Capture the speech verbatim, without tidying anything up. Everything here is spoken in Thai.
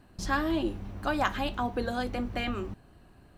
ใช่ก็อยากให้เอาไปเลยเต็มๆ